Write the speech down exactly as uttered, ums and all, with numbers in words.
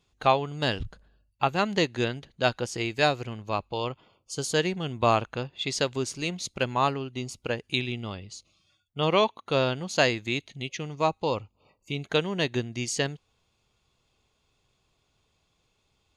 ca un melc. Aveam de gând, dacă se ivea vreun vapor, să sărim în barcă și să vâslim spre malul dinspre Illinois. Noroc că nu s-a ivit niciun vapor, fiindcă nu ne gândisem